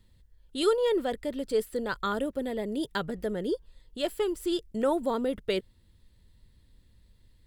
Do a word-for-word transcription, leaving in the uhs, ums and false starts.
Union వర్కర్లు చేస్తున్న ఆరోపణలన్నీ అబద్ధమని ఎఫ్ఎంసి నోవామెడ్ పేర్కొంది.